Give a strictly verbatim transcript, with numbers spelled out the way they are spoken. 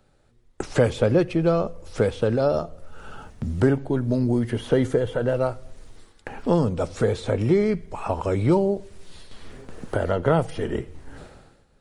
فیصله چې دا فیصله بالکل مونږ وایو چې صحیح فیصله ده. د فیصلې په هغه یو پیراګراف چې دی